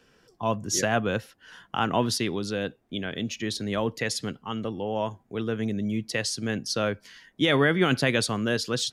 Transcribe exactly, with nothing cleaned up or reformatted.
of the yep. Sabbath. And obviously it was a, you know, introduced in the Old Testament under law. We're living in the New Testament. So yeah, wherever you want to take us on this, let's